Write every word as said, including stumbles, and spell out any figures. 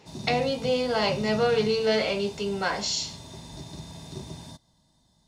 everyday like never really learn anything much